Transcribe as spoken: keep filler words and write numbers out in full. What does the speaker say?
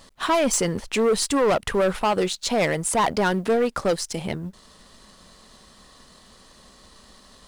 Hyacinth drew a stool up to her father's chair and sat down very close to him.